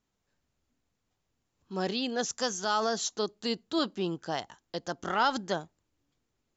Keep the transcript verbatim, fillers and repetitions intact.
марина сказала что ты тупенькая это правда